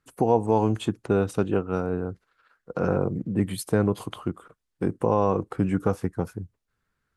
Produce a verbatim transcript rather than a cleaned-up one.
pour avoir une petite, euh, c'est-à-dire euh, euh, déguster un autre truc et pas que du café café.